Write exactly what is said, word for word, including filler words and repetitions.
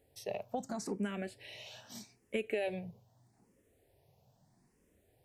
uh, podcastopnames. Ik, um,